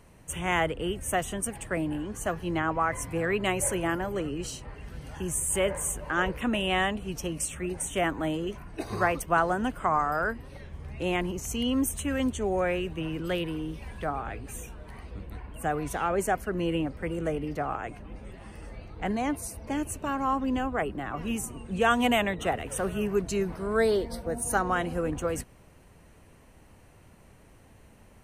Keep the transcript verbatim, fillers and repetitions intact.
He's had eight sessions of training, so he now walks very nicely on a leash. He sits on command, he takes treats gently, he rides well in the car, and he seems to enjoy the lady dogs. So he's always up for meeting a pretty lady dog. And that's that's about all we know right now. He's young and energetic, so he would do great with someone who enjoys